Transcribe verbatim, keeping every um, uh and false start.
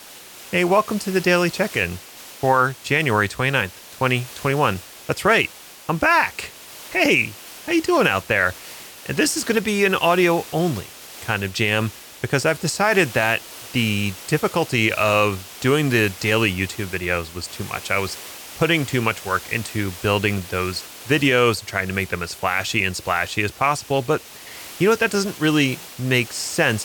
Hey, welcome to the Daily Check-In for January twenty-ninth, twenty twenty-one. That's right, I'm back. Hey, how you doing out there? And this is going to be an audio-only kind of jam because I've decided that the difficulty of doing the daily YouTube videos was too much. I was putting too much work into building those videos and trying to make them as flashy and splashy as possible. But you know what? That doesn't really make sense